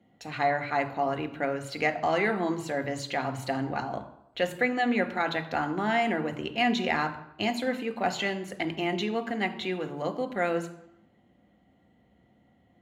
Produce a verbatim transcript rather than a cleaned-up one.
to hire high-quality pros to get all your home service jobs done well. Just bring them your project online or with the Angie app, answer a few questions, and Angie will connect you with local pros